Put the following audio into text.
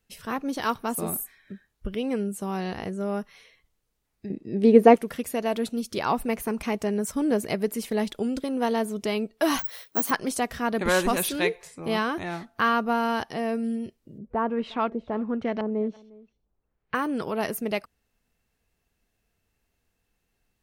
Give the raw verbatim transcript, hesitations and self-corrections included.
Ich frage mich auch, was so. es bringen soll. Also, wie gesagt, du kriegst ja dadurch nicht die Aufmerksamkeit deines Hundes. Er wird sich vielleicht umdrehen, weil er so denkt, was hat mich da gerade ja, beschossen? Weil er sich erschreckt. So. Ja, ja, aber ähm, dadurch schaut dich dein Hund ja dann nicht an oder ist mit der